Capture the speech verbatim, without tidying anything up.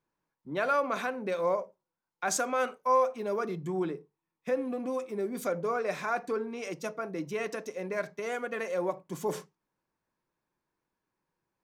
nyalawma hande o asaman o ina waɗi duule hendu ndu ina wifa doole haa tolni e capanɗe jeetati e nder temedere e waktu fof